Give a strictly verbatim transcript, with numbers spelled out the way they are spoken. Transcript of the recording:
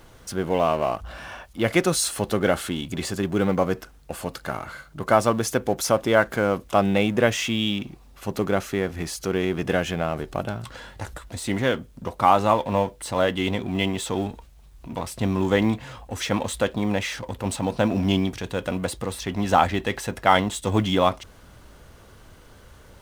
vyvolává. Jak je to s fotografií, když se teď budeme bavit o fotkách? Dokázal byste popsat, jak ta nejdražší fotografie v historii vydražená vypadá? Tak myslím, že dokázal. Ono celé dějiny umění jsou vlastně mluvení o všem ostatním, než o tom samotném umění, protože to je ten bezprostřední zážitek setkání z toho díla.